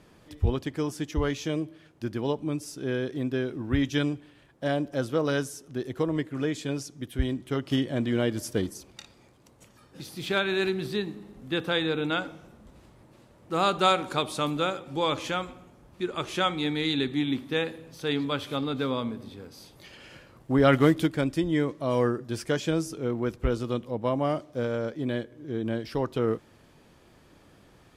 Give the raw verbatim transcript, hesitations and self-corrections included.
political situation, the developments uh, in the region, and as well as the economic relations between Turkey and the United States. İstişarelerimizin detaylarına daha dar kapsamda bu akşam bir akşam yemeğiyle birlikte Sayın Başkan'la devam edeceğiz. We are going to continue our discussions uh, with President Obama uh, in a in a shorter